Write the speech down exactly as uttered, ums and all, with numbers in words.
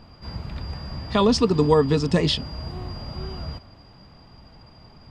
Hell, let's look at the word visitation.